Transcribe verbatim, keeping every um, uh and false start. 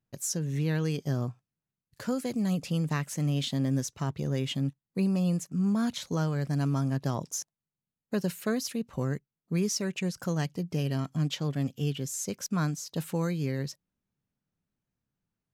get severely ill. COVID nineteen vaccination in this population remains much lower than among adults. For the first report, researchers collected data on children ages six months to four years